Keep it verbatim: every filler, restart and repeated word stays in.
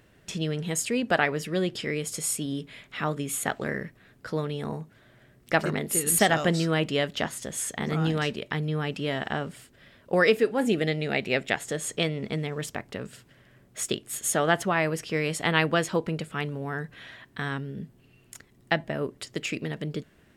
continuing history, but I was really curious to see how these settler colonial governments did, did set up a new idea of justice and right. a new idea, a new idea of, or if it was even a new idea of justice in, in their respective states. So that's why I was curious, and I was hoping to find more um, about the treatment of indigenous.